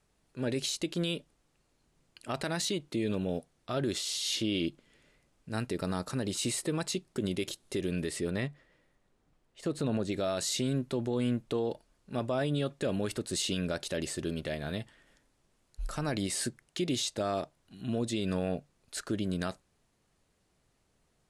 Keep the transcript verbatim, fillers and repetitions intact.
まあ歴史的に新しいっていうのもあるし、なんていうかな、かなりシステマチックにできてるんですよね。一つの文字が子音と母音と、まあ場合によってはもう一つ子音が来たりするみたいなね、かなりすっきりした文字の作りになっ